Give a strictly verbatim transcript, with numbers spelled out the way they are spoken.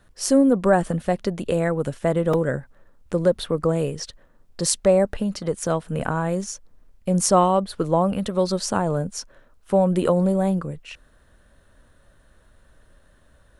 Soon the breath infected the air with a fetid odor. The lips were glazed. Despair painted itself in the eyes. In sobs, with long intervals of silence, formed the only language.